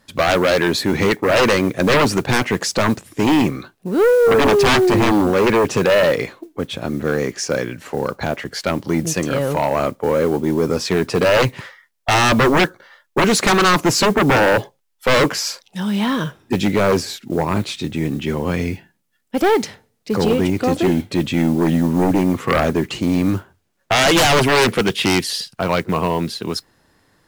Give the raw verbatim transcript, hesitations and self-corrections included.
by writers who hate writing, and there was the Patrick Stump theme. Woo! We're going to talk to him later today, which I'm very excited for. Patrick Stump, lead Me singer too. of Fall Out Boy, will be with us here today. Uh, but we're we're just coming off the Super Bowl, folks. Oh yeah. Did you guys watch? Did you enjoy? I did. Did Goldie? you? Goldie? Did you? Did you? Were you rooting for either team? Uh, yeah, I was rooting for the Chiefs. I like Mahomes. It was